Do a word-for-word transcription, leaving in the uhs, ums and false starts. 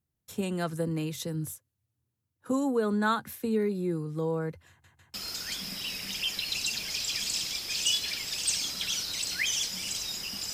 King of the nations? Who will not fear you, Lord?